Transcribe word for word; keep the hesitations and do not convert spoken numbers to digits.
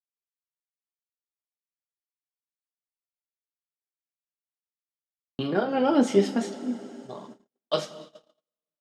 No, no, no, sí es fácil. No. O s